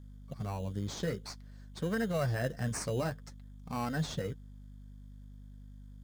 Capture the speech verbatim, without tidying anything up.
on all of these shapes. So we're going to go ahead and select on a shape,